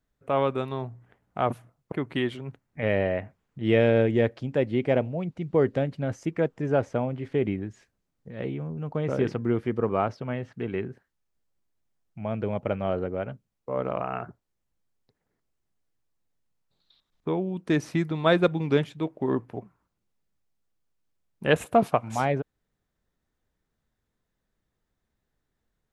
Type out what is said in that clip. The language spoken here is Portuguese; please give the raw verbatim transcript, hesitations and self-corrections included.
Tava dando a que o queijo, né? É, e a, e a quinta dica era muito importante na cicatrização de feridas. E aí eu não Tá conhecia aí. sobre o fibroblasto, mas beleza. Manda uma pra nós agora. Bora lá. Sou o tecido mais abundante do corpo. Essa tá fácil. Mais